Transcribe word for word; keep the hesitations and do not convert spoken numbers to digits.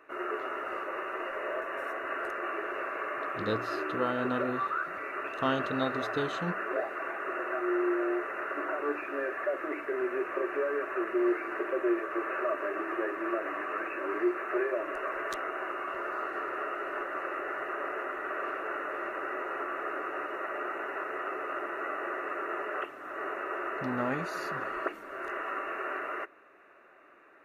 Let's try another, find another station. Nice.